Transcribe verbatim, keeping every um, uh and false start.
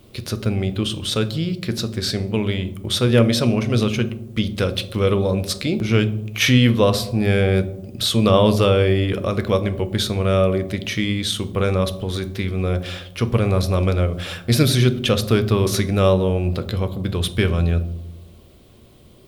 Keď sa ten mýtus usadí, keď sa tie symboly usadia, my sa môžeme začať pýtať kverulantsky, že či vlastne sú naozaj adekvátnym popisom reality, či sú pre nás pozitívne, čo pre nás znamenajú. Myslím si, že často je to signálom takého akoby dospievania.